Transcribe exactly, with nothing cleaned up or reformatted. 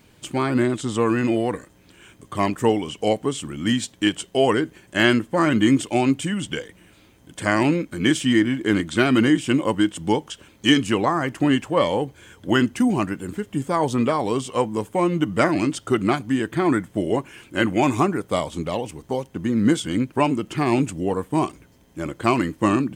finances are in order. The Comptroller's Office released its audit and findings on Tuesday. The town initiated an examination of its books in July twenty twelve when two hundred fifty thousand dollars of the fund balance could not be accounted for and one hundred thousand dollars were thought to be missing from the town's water fund. An accounting firm